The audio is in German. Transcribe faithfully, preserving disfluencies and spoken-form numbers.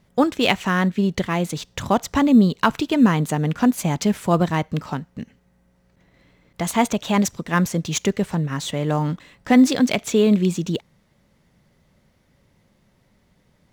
Und wir erfahren, wie die drei sich trotz Pandemie auf die gemeinsamen Konzerte vorbereiten konnten. Das heißt, der Kern des Programms sind die Stücke von Ma Shui Long. Können Sie uns erzählen, wie Sie die